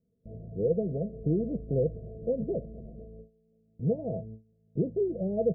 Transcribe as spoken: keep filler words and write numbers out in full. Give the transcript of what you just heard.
where they went through the slit and hit. Now, if we add a